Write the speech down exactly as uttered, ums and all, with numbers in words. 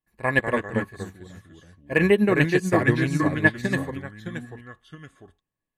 tranne per alcune fessure, rendendo necessaria un'illuminazione forte.